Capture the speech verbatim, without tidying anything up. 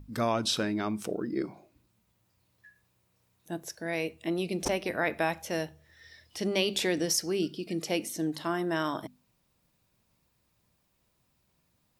God saying, I'm for you. That's great. And you can take it right back to, to nature this week. You can take some time out